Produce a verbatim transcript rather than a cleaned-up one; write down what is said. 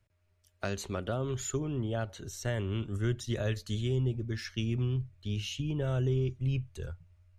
Als Madame Sun Yat-sen wird sie als diejenige beschrieben, die China liebte.